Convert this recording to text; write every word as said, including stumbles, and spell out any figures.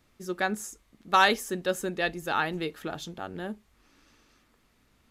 die so ganz weich sind, das sind ja diese Einwegflaschen dann, ne?